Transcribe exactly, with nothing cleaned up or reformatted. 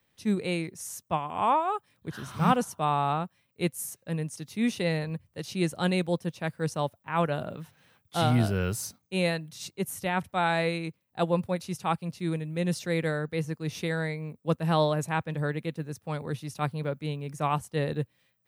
to a spa, which is not a spa. It's an institution that she is unable to check herself out of. Jesus. Uh, and it's staffed by, at one point she's talking to an administrator, basically sharing what the hell has happened to her to get to this point where she's talking about being exhausted.